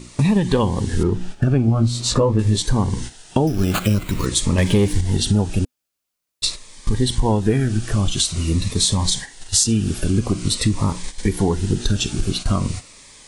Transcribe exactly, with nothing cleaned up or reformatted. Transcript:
I had a dog who, having once scalded his tongue, always afterwards when I gave him his milk and put his paw very cautiously into the saucer to see if the liquid was too hot before he would touch it with his tongue.